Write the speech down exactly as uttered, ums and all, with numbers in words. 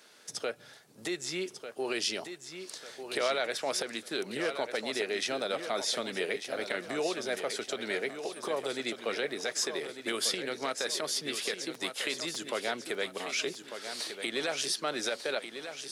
dédié aux régions, qui aura la responsabilité de mieux accompagner les régions dans leur transition numérique, avec un bureau des infrastructures numériques pour coordonner les projets et les accélérer, mais aussi une augmentation significative des crédits du programme Québec branché et l'élargissement des appels à